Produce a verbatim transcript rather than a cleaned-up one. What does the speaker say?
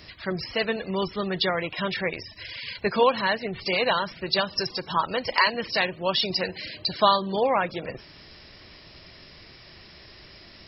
from seven Muslim-majority countries. The court has instead asked the Justice Department and the state of Washington to file more arguments